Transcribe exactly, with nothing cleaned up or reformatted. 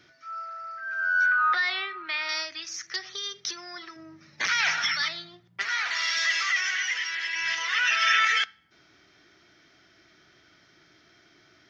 पर मैं रिस्क ही क्यों लूं? वही